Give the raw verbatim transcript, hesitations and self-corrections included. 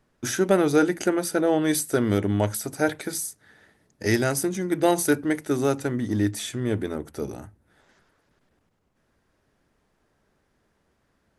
Şu ben özellikle mesela onu istemiyorum. Maksat herkes eğlensin, çünkü dans etmek de zaten bir iletişim ya bir noktada.